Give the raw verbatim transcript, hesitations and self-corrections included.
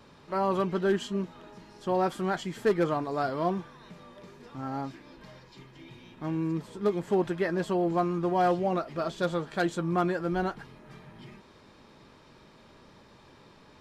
barrels I'm producing, so I'll have some actually figures on it later on. Uh, I'm looking forward to getting this all run the way I want it, but it's just a case of money at the minute.